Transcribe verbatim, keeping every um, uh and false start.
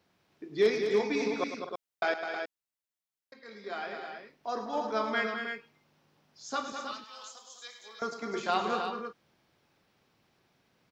ये जो भी के लिए आए और वो गवर्नमेंट सब सब सब स्टेक होल्डर्स की मशावरत